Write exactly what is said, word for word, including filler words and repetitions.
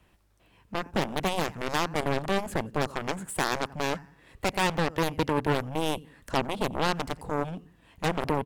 มักผมไม่ได้อยากรู้เล่าไปรู้เรื่องส่วนตัวของนักศึกษาหรอกนะแต่การโดดเรียนไปดูดวงนี่เขาไม่เห็นว่ามันจะคุ้มแล้วหมอดู